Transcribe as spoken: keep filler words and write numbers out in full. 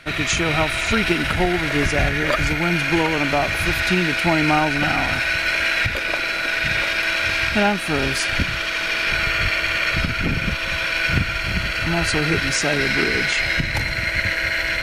I could show how freaking cold it is out here because the wind's blowing about fifteen to twenty miles an hour. And I'm froze. I'm also hitting the side of the bridge.